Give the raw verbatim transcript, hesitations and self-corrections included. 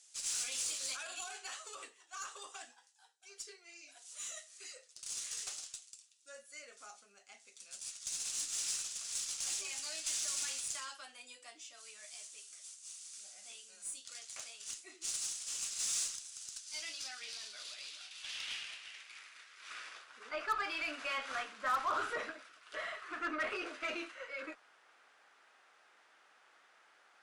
Crazy. I want that one! That one! Give it to me! That's it, apart from the epicness. Okay, I'm going to show my stuff and then you can show your epic thing, secret thing. I don't even remember where it was. I hope I didn't get like doubles the main face.